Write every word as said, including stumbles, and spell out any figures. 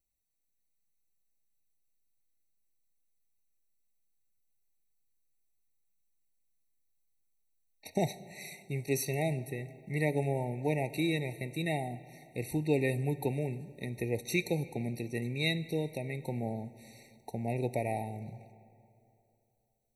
Impresionante. Mira como, bueno, aquí en Argentina el fútbol es muy común entre los chicos como entretenimiento, también como, como algo para,